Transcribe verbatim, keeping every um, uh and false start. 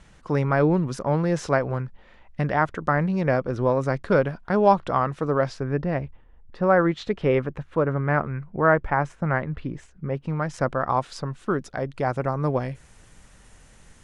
Luckily, my wound was only a slight one, and after binding it up as well as I could, I walked on for the rest of the day, till I reached a cave at the foot of a mountain, where I passed the night in peace, making my supper off some fruits I had gathered on the way.